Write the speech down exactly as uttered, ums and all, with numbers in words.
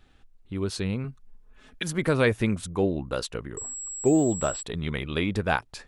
he was saying. "It's because I think's gold dust of you. Gold dust, and you may lay to that.